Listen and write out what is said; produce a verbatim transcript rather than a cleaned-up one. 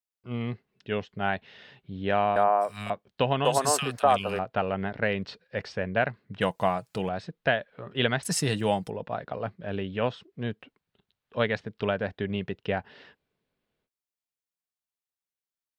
Mm, just näin. Ja ja tuohon on siis saatavilla tällainen range extender, joka tulee sitten ilmeisesti siihen juonpullopaikalle. Eli jos nyt oikeasti tulee tehtyä niin pitkiä